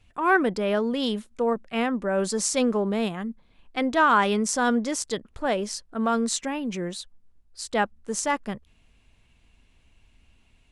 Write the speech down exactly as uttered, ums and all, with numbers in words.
Armadale leave Thorpe Ambrose a single man, and die in some distant place among strangers. Step the second.